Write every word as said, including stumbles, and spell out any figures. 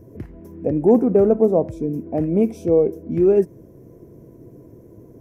Then go to developers option and make sure U S